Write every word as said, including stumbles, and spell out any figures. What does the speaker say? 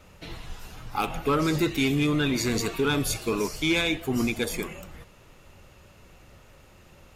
Actualmente tiene una licenciatura en Psicología y Comunicación.